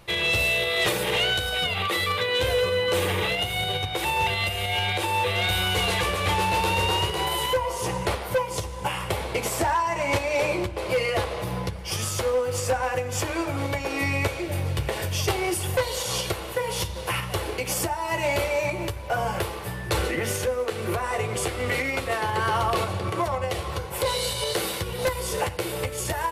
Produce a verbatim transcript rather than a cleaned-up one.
Exciting to me. She's fresh, fresh, exciting. Uh, you're so inviting to me now. Morning, fresh, fresh, exciting.